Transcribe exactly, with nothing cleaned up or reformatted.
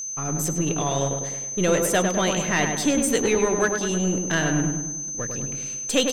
jobs. We all, you know, at some point had kids that we were working, um, working, taking